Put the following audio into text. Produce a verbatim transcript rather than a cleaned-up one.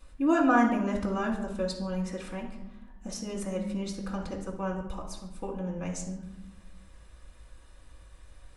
"You won't mind being left alone for the first morning," said Frank, as soon as they had finished the contents of one of the pots from Fortnum and Mason.